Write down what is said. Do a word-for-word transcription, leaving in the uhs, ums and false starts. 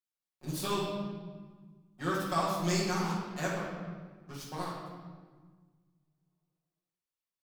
And so your spouse may not ever respond.